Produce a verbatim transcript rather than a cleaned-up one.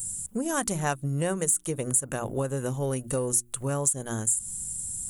We ought to have no misgivings about whether the Holy Ghost dwells in us.